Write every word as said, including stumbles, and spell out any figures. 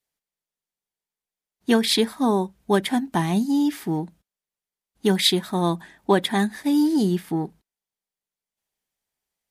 有时候我穿白衣服，有时候我穿黑衣服。